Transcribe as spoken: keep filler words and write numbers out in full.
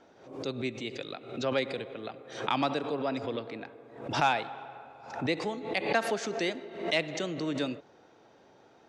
তাকবীর দিয়ে ফেললাম, জবাই করে ফেললাম। আমাদের কোরবানি হলো কিনা? ভাই দেখুন, একটা পশুতে একজন দুজন